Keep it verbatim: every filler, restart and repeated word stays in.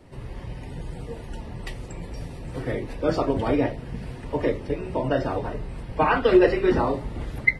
OK， 有十六位嘅。OK， 請放低手係。反對嘅請舉手。